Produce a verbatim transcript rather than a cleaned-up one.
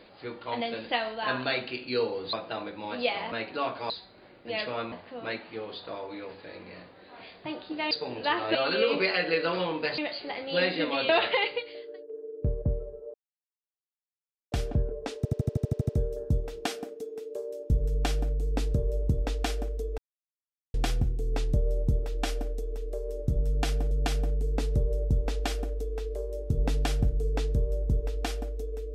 feel confident, and then sell that. And make it yours. I've done with my yeah. style. Make it like us, and yeah, try and cool. make your style your thing. Yeah. Thank you very much. A little bit ad-lib. I want best. Thank you very much for letting me Pleasure, my dear.